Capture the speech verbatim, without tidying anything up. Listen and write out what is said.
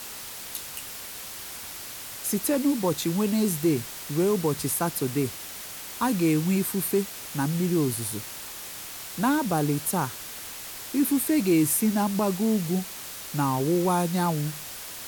Site n'ụbọchị Wenesde ruo ụbọchị Satọde, a ga-enwe ifufe na mmiri ozuzo. N'abalị taa, ifufe ga-esi na mgbago ugwu na ọwụwa anyanwụ